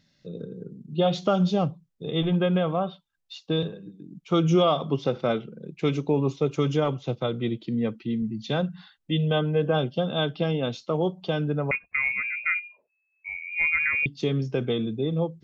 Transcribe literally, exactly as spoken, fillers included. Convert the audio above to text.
E, Yaşlanacaksın. E, Elinde ne var? İşte çocuğa bu sefer, çocuk olursa çocuğa bu sefer birikim yapayım diyeceksin. Bilmem ne derken erken yaşta hop kendine gideceğimiz de belli değil. Hop